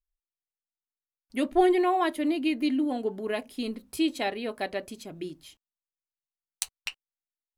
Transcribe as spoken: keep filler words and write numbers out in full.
Jopuonj nowacho ni gidhi luongo bura kind tich ariyo kata tich abich.